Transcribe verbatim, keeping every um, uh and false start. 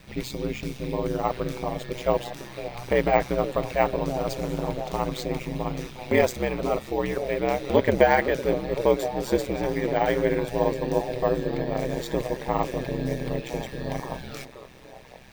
P solution can lower your operating costs, which helps pay back the upfront capital investment and over time saves you money. We estimated about a four-year payback. Looking back at the, the folks, the systems that we evaluated as well as the local partners that we evaluated, I still feel confident that we made the right choice for the long run.